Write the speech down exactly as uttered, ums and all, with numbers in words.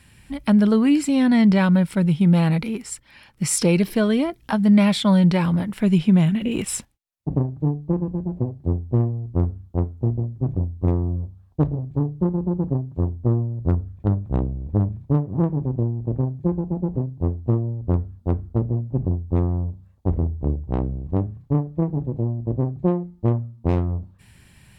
and the Louisiana Endowment for the Humanities, the state affiliate of the National Endowment for the Humanities.